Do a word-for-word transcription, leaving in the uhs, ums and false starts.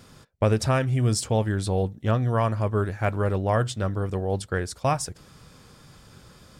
By the time he was twelve years old, young Ron Hubbard had read a large number of the world's greatest classics.